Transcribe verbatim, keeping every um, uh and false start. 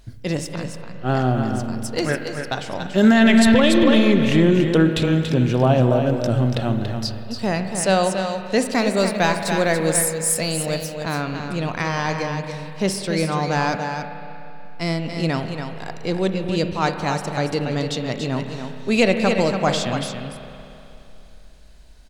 It is fun. It is fun. Um, it's fun. It's, it's, it's special. And then explain to me June thirteenth and July eleventh, the hometown nights. Okay. okay. So, so this kind of goes back to what I was saying with, um, you know, ag and history and all that. And, you know, it wouldn't be a podcast if I didn't mention that, you know, we get a couple of questions.